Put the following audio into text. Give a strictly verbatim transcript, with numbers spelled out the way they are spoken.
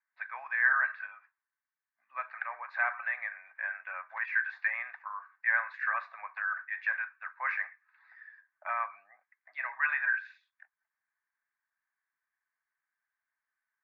to go there and to let them know what's happening and, and uh, voice your disdain for the Islands Trust and what they're, the agenda that they're pushing. Um, you know, really there's